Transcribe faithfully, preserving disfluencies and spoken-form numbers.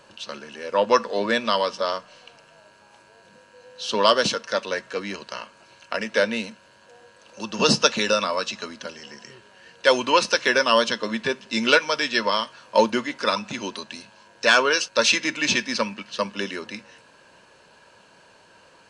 चाललेली आहे. Robert Owen नावाचा सोळाव्या शतकातला एक कवी होता आणि त्यांनी उद्ध्वस्त खेडं नावाची कविता लिहिलेली आहे. त्या उद्ध्वस्त खेडं नावाच्या कवितेत इंग्लंडमध्ये जेव्हा औद्योगिक क्रांती होत होती त्यावेळेस तशी तिथली शेती संपलेली होती.